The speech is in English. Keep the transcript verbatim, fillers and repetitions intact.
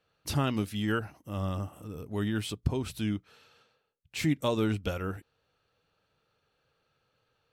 time of year uh, where you're supposed to treat others better.